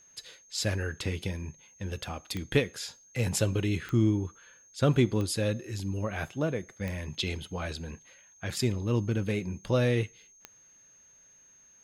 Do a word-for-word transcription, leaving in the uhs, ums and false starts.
center taken in the top two picks, and somebody who some people have said is more athletic than James Wiseman. I've seen a little bit of Ayton play.